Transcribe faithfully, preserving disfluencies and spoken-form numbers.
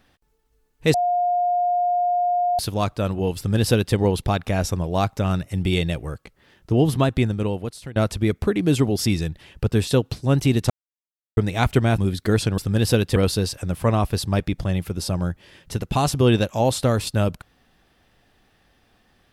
Hey, of Locked On Wolves, the Minnesota Timberwolves podcast on the Locked On N B A Network. The Wolves might be in the middle of what's turned out to be a pretty miserable season, but there's still plenty to talk about. From the aftermath moves Gerson, the Minnesota Timberwolves, and the front office might be planning for the summer, to the possibility that all-star snub